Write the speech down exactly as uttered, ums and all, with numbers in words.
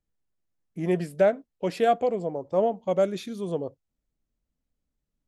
Yine bizden. O şey yapar o zaman. Tamam, haberleşiriz o zaman.